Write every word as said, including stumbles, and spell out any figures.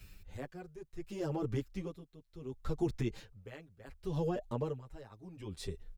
হ্যাকারদের থেকে আমার ব্যক্তিগত তথ্য রক্ষা করতে ব্যাঙ্ক ব্যর্থ হওয়ায় আমার মাথায় আগুন জ্বলছে।